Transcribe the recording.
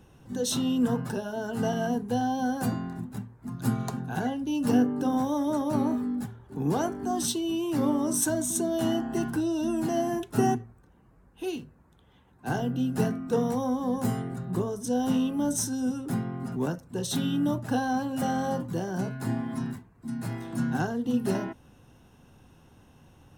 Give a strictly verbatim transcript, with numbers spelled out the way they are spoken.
私の体ありがとう、私を支えてくれて、Hey! ありがとうございます。私の体ありがとう